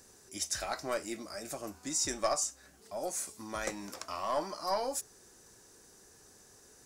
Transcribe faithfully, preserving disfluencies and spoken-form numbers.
Ich trage mal eben einfach ein bisschen was auf meinen Arm auf.